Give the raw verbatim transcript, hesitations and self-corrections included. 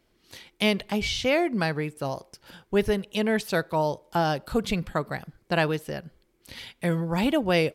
And I shared my results with an inner circle uh, coaching program that I was in. And right away,